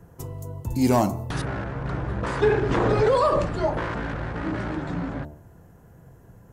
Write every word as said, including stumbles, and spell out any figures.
ایران.